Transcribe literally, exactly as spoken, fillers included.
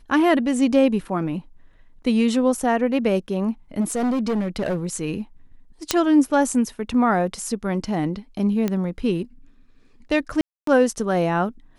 I had a busy day before me. The usual Saturday baking and Sunday dinner to oversee, the children's lessons for tomorrow to superintend and hear them repeat, their clean clothes to lay out,